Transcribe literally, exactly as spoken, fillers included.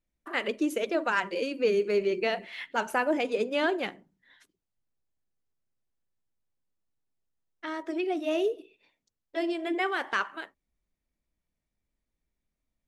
này để chia sẻ cho bà để về về việc ờ, làm sao có thể dễ nhớ nha. À, tôi biết là gì. Đương nhiên nếu mà tập á,